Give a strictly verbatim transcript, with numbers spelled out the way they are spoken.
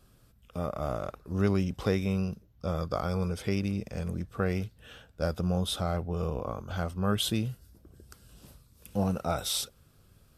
uh, uh, really plaguing uh, the island of Haiti, and we pray that the Most High will um, have mercy on us